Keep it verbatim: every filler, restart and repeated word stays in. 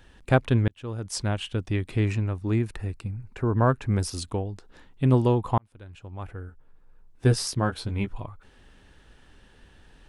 Captain Mitchell had snatched at the occasion of leave-taking to remark to Missus Gold, in a low confidential mutter, "This marks an epoch."